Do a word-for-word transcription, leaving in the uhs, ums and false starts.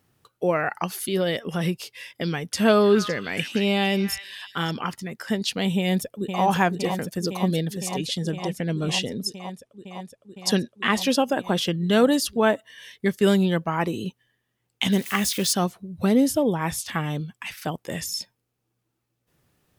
or I'll feel it like in my toes or in my hands. Um, often I clench my hands. We hands, all have different hands, physical hands, manifestations hands, of different hands, emotions. Hands, hands, hands, so ask yourself that question. Notice what you're feeling in your body. And then ask yourself, when is the last time I felt this?